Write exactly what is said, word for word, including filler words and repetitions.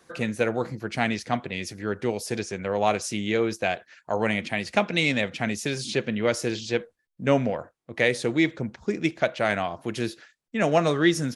that are working for Chinese companies. If you're a dual citizen, there are a lot of C E Os that are running a Chinese company and they have Chinese citizenship and U S citizenship. No more. Okay. So we've completely cut China off, which is, you know, one of the reasons